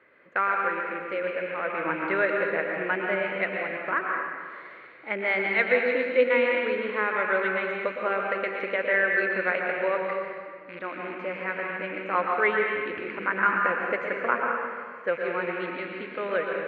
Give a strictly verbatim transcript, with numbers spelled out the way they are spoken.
It's off, or you can stay with them however you want to do it, but that's Monday at one o'clock. And then every Tuesday night, we have a really nice book club that gets together. We provide the book. You don't need to have anything. It's all free. You can come on out. That's six o'clock. So if you want to meet new people or